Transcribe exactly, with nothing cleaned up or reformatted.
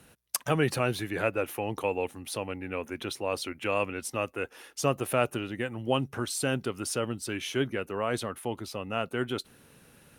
How many times have you had that phone call though from someone, you know, they just lost their job, and it's not the it's not the fact that they're getting one percent of the severance they should get. Their eyes aren't focused on that. They're just